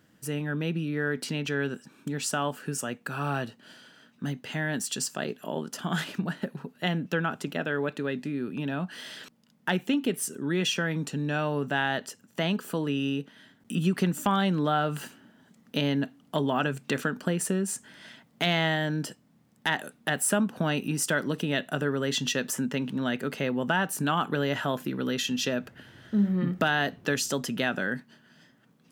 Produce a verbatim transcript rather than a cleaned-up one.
Or maybe you're a teenager yourself who's like, God, my parents just fight all the time and they're not together. What do I do? You know, I think it's reassuring to know that thankfully you can find love in a lot of different places. And at at some point you start looking at other relationships and thinking like, okay, well, that's not really a healthy relationship, mm-hmm. but they're still together.